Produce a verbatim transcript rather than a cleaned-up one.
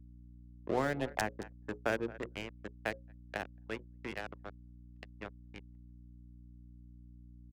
Warren and Atkins decided to aim the text at late Seattle and young people.